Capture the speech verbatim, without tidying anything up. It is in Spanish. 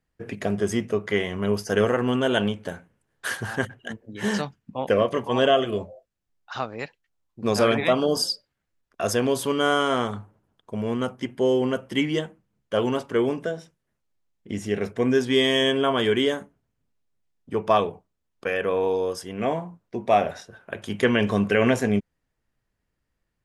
picantecito que me gustaría ahorrarme una lanita. Ah, y eso, Te voy oh, a proponer oh, algo. a ver, Nos a ver, dime. aventamos, hacemos una, como una tipo, una trivia. Te hago unas preguntas y si respondes bien la mayoría, yo pago. Pero si no, tú pagas. Aquí que me encontré unas en